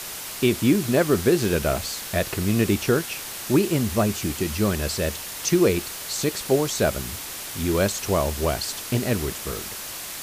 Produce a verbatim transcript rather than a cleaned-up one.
If you've never visited us at Community Church, we invite you to join us at two eight six four seven U S twelve West in Edwardsburg.